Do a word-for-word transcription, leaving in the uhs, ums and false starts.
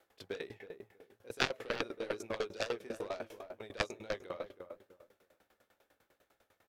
to be. It's our prayer that there is not a day of his life when he doesn't know God.